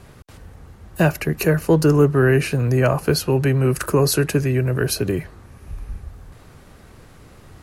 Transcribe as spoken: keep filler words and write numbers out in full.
After careful deliberation, the office will be moved closer to the university.